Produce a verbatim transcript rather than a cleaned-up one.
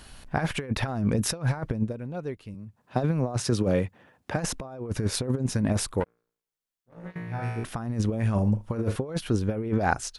After a time, it so happened that another king, having lost his way, passed by with his servants and escort. He could find his way home, for the forest was very vast.